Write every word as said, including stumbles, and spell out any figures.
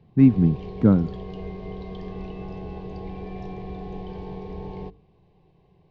Leave me. Go.